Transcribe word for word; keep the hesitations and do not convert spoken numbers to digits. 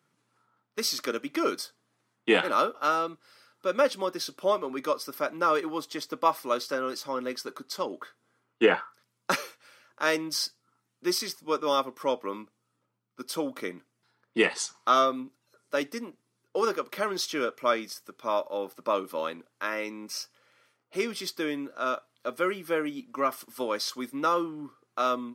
this is going to be good. Yeah. You know, um, but imagine my disappointment when we got to the fact, no, it was just a buffalo standing on its hind legs that could talk. Yeah. And this is what I have a problem, the talking. Yes. Um, they didn't, all they got, Karen Stewart played the part of the bovine, and he was just doing uh, a very, very gruff voice with no um,